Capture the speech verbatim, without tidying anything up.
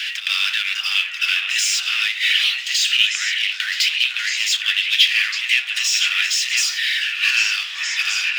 But um, uh, this uh, this piece in particular is one in which Arrow emphasizes how uh,